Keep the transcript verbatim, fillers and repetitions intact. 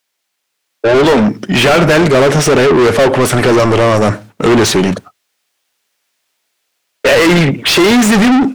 Oğlum Jardel Galatasaray'a UEFA Kupası'nı kazandıran adam. Öyle söyleyeyim. Ya, şeyi izledim.